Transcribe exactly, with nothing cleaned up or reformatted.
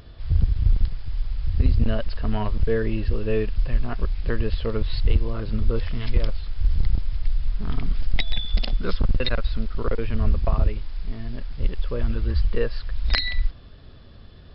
These nuts come off very easily. They they're not they're just sort of stabilizing the bushing, I guess. Um, this one did have some corrosion on the body, and it made its way under this disc.